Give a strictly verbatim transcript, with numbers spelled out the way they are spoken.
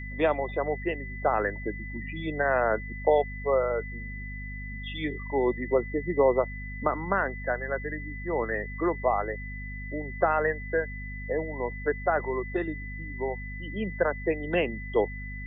Abbiamo, siamo pieni di talent, di cucina, di pop, di, di circo, di qualsiasi cosa, ma manca nella televisione globale un talent e uno spettacolo televisivo di intrattenimento